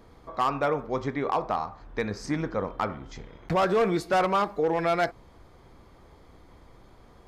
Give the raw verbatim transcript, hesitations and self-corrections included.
કામદારો પોઝિટિવ આવતા તેને સીલ કરવામાં આવ્યું છે. અઠવા ઝોન વિસ્તારમાં કોરોનાના